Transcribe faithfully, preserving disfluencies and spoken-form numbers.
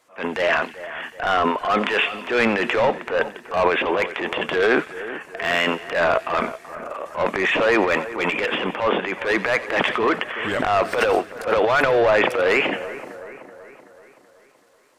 and down. Um, I'm just doing the job that I was elected to do, and uh, I'm obviously when, when you get some positive feedback, that's good. Yep. Uh, but it, but it won't always be.